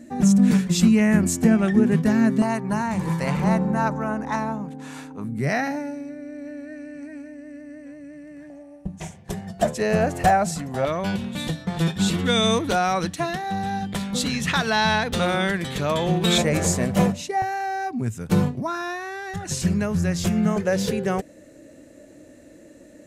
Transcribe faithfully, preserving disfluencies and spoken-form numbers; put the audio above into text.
She and Stella would have died that night if they had not run out of gas. That's just how she rolls. She rolls all the time. She's hot like burning coal, chasing shine with a wine. She knows that you know that she don't.